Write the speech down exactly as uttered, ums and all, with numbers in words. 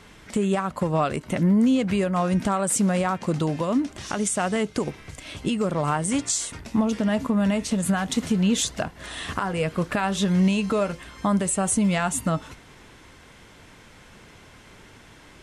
te jako volite. Nije bio na ovim talasima jako dugo, ali sada je tu. Igor Lazić, možda nekome neće značiti ništa, ali ako kažem Nigor, onda je sasvim jasno